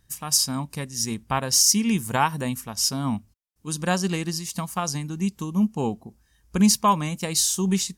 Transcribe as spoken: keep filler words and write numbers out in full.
inflação, quer dizer, para se livrar da inflação, os brasileiros estão fazendo de tudo um pouco, principalmente as substituições